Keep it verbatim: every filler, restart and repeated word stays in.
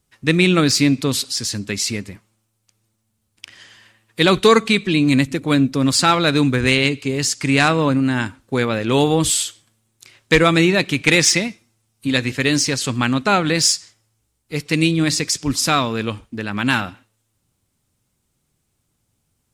de mil novecientos sesenta y siete. El autor Kipling en este cuento nos habla de un bebé que es criado en una cueva de lobos, pero a medida que crece, y las diferencias son más notables, este niño es expulsado de, los, de la manada.